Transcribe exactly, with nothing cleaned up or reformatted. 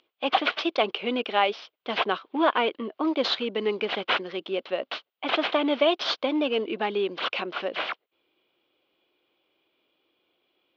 existiert ein Königreich, das nach uralten, ungeschriebenen Gesetzen regiert wird. Es ist eine Welt ständigen Überlebenskampfes.